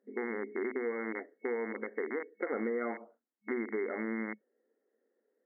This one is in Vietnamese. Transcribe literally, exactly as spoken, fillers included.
Cô chỉ cô Ngọc, cô một ca sĩ rất là mê ông. Vì vì ông